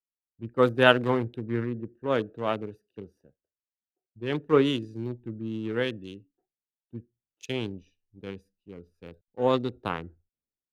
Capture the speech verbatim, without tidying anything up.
because they are going to be redeployed to other skill sets. The employees need to be ready to change their skill set all the time.